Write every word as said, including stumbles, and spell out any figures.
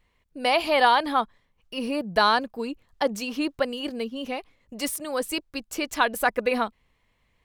ਮੈਂ ਹੈਰਾਨ ਹਾਂ! ਇਹ ਦਾਨ ਕੋਈ ਅਜਿਹੀ ਪਨੀਰ ਨਹੀਂ ਹੈ ਜਿਸ ਨੂੰ ਅਸੀਂ ਪਿੱਛੇ ਛੱਡ ਸਕਦੇ ਹਾਂ।